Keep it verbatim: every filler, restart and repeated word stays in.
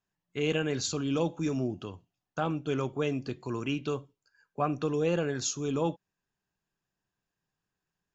Era nel soliloquio muto, tanto eloquente e colorito, quanto lo era nel suo eloquio